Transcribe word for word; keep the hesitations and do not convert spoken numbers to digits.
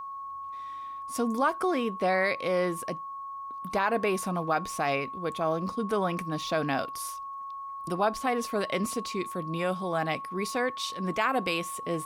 So luckily, there is a database on a website, which I'll include the link in the show notes. The website is for the Institute for Neo-Hellenic Research, and the database is